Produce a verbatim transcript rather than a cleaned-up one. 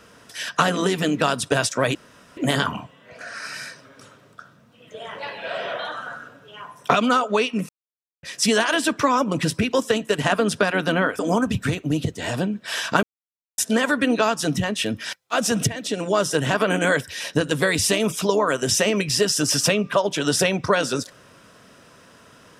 I live in God's best right now. I'm not waiting. See, that is a problem because people think that heaven's better than earth. Won't it be great when we get to heaven? I'm, it's never been God's intention. God's intention was that heaven and earth, that the very same flora, the same existence, the same culture, the same presence,